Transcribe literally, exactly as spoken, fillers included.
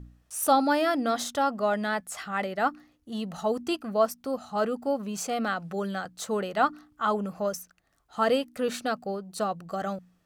समय नष्ट गर्न छाडेर यी भौतिक वस्तुहरूको विषयमा बोल्न छोडेर आउनुहोस्, हरे कृष्णको जप गरौँ।